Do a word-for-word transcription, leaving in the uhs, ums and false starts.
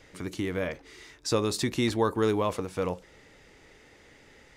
for the key of A. So those two keys work really well for the fiddle.